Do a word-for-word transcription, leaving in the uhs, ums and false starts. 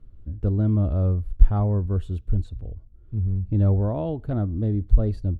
dilemma of power versus principle. Mm-hmm. You know, we're all kind of maybe placed in a